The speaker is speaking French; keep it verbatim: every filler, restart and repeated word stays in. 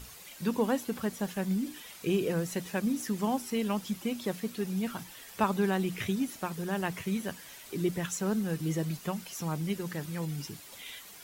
Donc on reste près de sa famille et euh, cette famille souvent c'est l'entité qui a fait tenir par-delà les crises, par-delà la crise, les personnes, les habitants qui sont amenés donc à venir au musée.